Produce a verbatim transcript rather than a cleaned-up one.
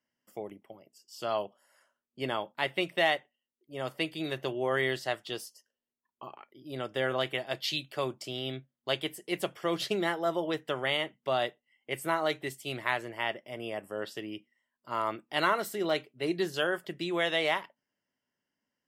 forty points. So, you know, I think that, you know, thinking that the Warriors have just, uh, you know, they're like a, a cheat code team. Like it's it's approaching that level with Durant, but it's not like this team hasn't had any adversity. Um, and honestly, like they deserve to be where they at.